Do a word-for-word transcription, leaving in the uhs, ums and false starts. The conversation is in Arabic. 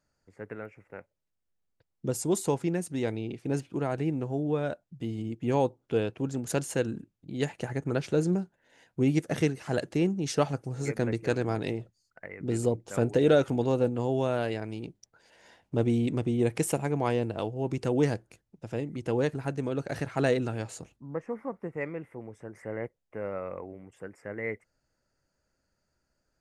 المسلسلات اللي انا شفتها. بس بص، هو في ناس بي يعني في ناس بتقول عليه ان هو بي بيقعد طول المسلسل يحكي حاجات ملهاش لازمة، ويجي في اخر حلقتين يشرح لك المسلسل يجيب كان لك بيتكلم عن ايه. ال أيوة، بيبقى بالظبط. فانت ايه رأيك في متوه. الموضوع ده، ان هو يعني ما بي ما بيركزش على حاجة معينة، او هو بيتوهك، انت فاهم، بيتوهك لحد ما يقول لك اخر حلقة ايه اللي هيحصل. بشوفها بتتعمل في مسلسلات آه، ومسلسلات